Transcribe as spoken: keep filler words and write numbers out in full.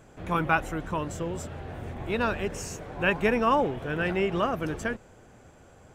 Going back through consoles, you know, it's they're getting old and they need love and attention.